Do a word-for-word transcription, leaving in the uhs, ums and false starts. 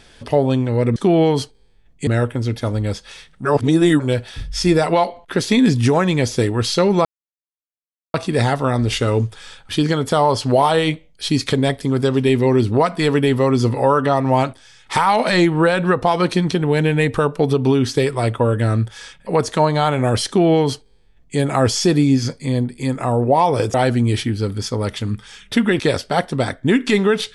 polling of what schools Americans are telling us. We're immediately going to see that. Well, Christine is joining us today. We're so lucky. Lucky to have her on the show. She's going to tell us why she's connecting with everyday voters, what the everyday voters of Oregon want, how a red Republican can win in a purple to blue state like Oregon, what's going on in our schools, in our cities, and in our wallets, driving issues of this election. Two great guests back to back. Newt Gingrich,